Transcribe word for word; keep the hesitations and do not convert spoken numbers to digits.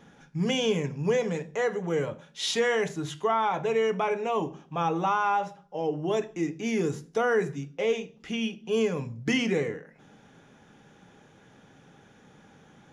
Men, women, everywhere, share, subscribe, let everybody know my lives are what it is. Thursday, eight p m Be there.